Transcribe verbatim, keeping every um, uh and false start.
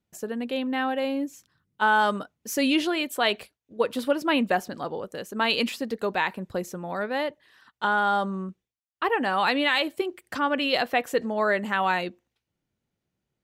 in a game nowadays. Um, so usually it's like, what just what is my investment level with this? Am I interested to go back and play some more of it? Um, I don't know. I mean, I think comedy affects it more in how I